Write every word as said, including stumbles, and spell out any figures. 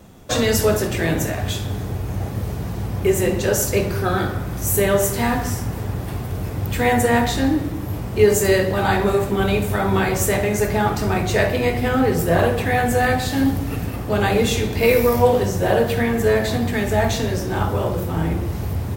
The question is, what's a transaction? Is it just a current sales tax transaction? Is it when I move money from my savings account to my checking account? Is that a transaction? When I issue payroll, is that a transaction? Transaction is not well defined.